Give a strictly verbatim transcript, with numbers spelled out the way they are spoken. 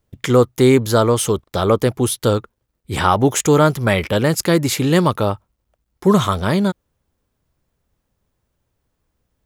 इतलो तेंप जालो सोदतालों तें पुस्तक ह्या बूक स्टोरांत मेळटलेंच काय दिशिल्लें म्हाका, पूण हांगांय ना.